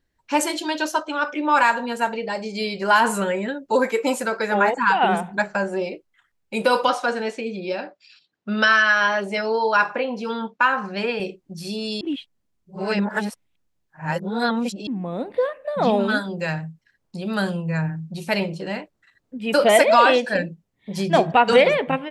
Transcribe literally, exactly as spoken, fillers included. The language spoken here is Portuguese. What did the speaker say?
Recentemente eu só tenho aprimorado minhas habilidades de, de lasanha, porque tem sido a coisa mais rápida Opa! para fazer. Então eu posso fazer nesse dia. Mas eu aprendi um pavê de goiaba, de Manga? de Não. manga. De manga. Diferente, né? Tu- Você gosta Diferente. de, de, Não, de doce? pavê, pavê,